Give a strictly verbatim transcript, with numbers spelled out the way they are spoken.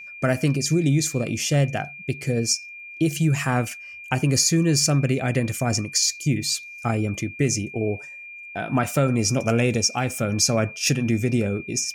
But I think it's really useful that you shared that, because if you have, I think as soon as somebody identifies an excuse, that is I'm too busy, or uh, my phone is not the latest iPhone, so I shouldn't do video, it's